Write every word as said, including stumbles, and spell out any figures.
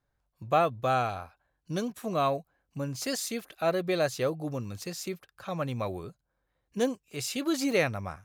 बाब्बा! नों फुंआव मोनसे शिफ्ट आरो बेलासियाव गुबुन मोनसे शिफ्ट खामानि मावो! नों एसेबो जिराया नामा?